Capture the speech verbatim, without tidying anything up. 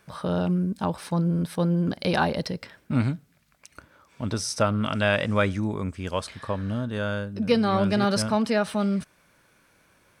ähm, auch von, von A I-Ethik. Mhm. Und das ist dann an der N Y U irgendwie rausgekommen, ne? Der, genau, genau, das ja. kommt ja von